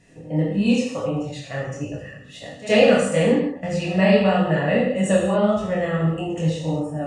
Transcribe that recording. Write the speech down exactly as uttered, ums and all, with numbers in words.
in the beautiful English county of Hampshire. Jane Austen, as you may well know, is a world-renowned English author